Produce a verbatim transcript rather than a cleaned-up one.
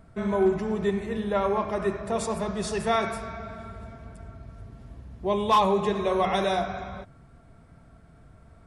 موجود إلا وقد اتصف بصفات، والله جل وعلا